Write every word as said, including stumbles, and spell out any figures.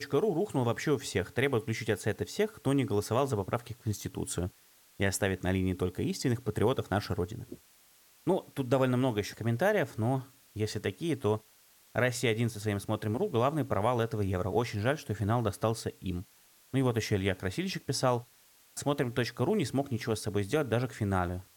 ру рухнул вообще у всех. Требует включить от сайта всех, кто не голосовал за поправки в Конституцию. И оставить на линии только истинных патриотов нашей Родины. Ну, тут довольно много еще комментариев, но если такие, то Россия один со своим Смотрим.ру главный провал этого Евро. Очень жаль, что финал достался им. Ну и вот еще Илья Красильщик писал. Смотрим.ру не смог ничего с собой сделать даже к финалу.